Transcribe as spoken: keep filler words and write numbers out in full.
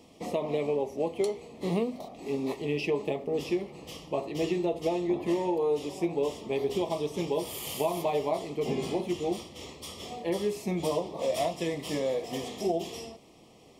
some level of water mm-hmm. in initial temperature. But imagine that when you throw uh, the symbols, maybe two hundred symbols, one by one into this water pool, every symbol uh, entering the, this pool